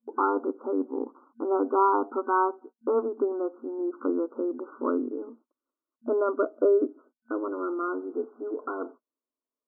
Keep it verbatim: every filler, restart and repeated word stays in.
are the table, and that God provides everything that you need for your table for you. And number eight, I want to remind you that you are